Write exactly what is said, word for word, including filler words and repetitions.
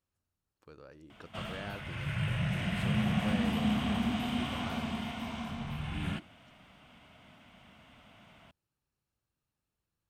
puedo ahí cotorrear,